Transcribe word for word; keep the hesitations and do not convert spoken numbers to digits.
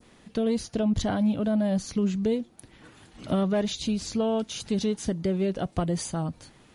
Toli strom přání odané služby, verš číslo čtyřicet devět a padesát.